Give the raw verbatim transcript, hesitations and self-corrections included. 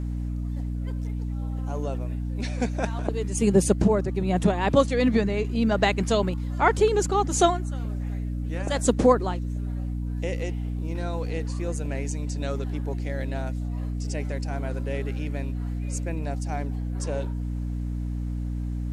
I love them. Also good to see the support they're giving on Twitter. I posted your interview and they emailed back and told me our team is called the so and so. Yeah. What's that support like? It, it, you know, it feels amazing to know that people care enough to take their time out of the day to even spend enough time to